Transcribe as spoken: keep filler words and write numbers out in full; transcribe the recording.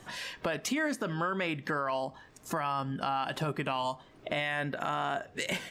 But Tear is the mermaid girl from uh, a Tokyo Doll, and uh,